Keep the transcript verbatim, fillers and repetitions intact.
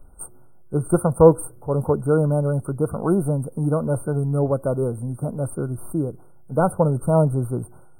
there's different folks, quote-unquote, gerrymandering for different reasons, and you don't necessarily know what that is, and you can't necessarily see it. And that's one of the challenges is